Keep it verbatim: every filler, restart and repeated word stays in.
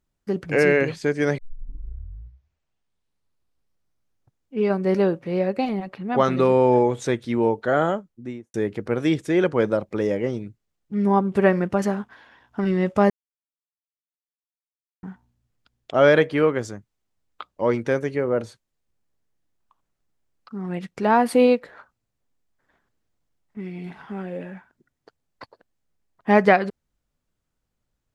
del Eh, principio. se tiene ¿Y dónde le doy play again? Aquel me aparece. Cuando se equivoca, dice que perdiste y le puedes dar play again. No, a mí- pero a mí me pasa, a mí me pasa. A ver, equivóquese. O intente equivocarse. A ver, Classic. eh, a ver. Ah, ya,